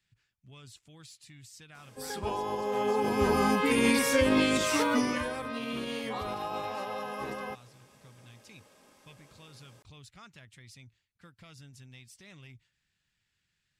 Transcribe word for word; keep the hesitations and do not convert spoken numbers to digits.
was forced to sit out of practice. Positive for COVID nineteen. But because of close contact tracing, Kirk Cousins and Nate Stanley